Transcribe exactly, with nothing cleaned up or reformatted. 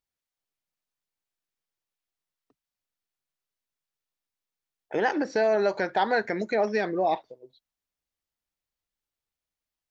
لا بس هو لو كانت اتعملت كان ممكن قصدي يعملوها احسن.